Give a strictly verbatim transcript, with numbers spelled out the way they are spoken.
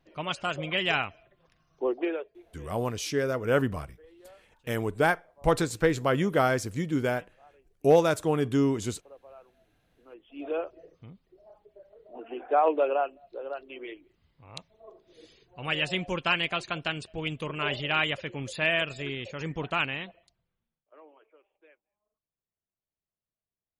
Com estàs, Minguella? Pues mira. Dude, I want to share that with everybody. And with that participation by you guys, if you do that, all that's going to do is just... Una gira musical de gran, de gran nivell. Ah. Home, ja és important, eh, que els cantants puguin tornar a girar i a fer concerts, i això és important, eh?